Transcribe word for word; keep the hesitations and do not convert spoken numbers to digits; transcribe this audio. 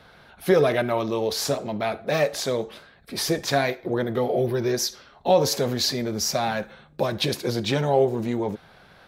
I feel like I know a little something about that. So if you sit tight, we're gonna go over this, all the stuff you're seeing to the side, but just as a general overview of